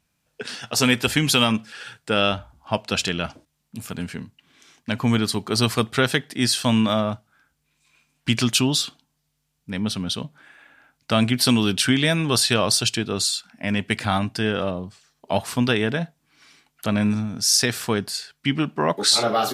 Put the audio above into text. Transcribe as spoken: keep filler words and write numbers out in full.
Also nicht der Film, sondern der Hauptdarsteller von dem Film. Dann kommen wir wieder zurück. Also Ford Prefect ist von äh, Beetlejuice, nehmen wir es einmal so. Dann gibt es ja noch die Trillian, was hier außersteht als eine Bekannte, äh, auch von der Erde. Dann ein Cepheid Beeblebrox. Keiner weiß,